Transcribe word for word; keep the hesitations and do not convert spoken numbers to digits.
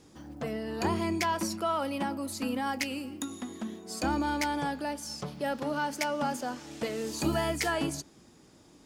Lähen taas kooli nagu sinagi, sama vana klass ja puhas lauasahtel suvel sai